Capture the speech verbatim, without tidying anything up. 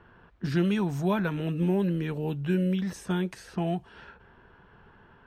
Je mets aux voix l'amendement numéro deux mille cinq cent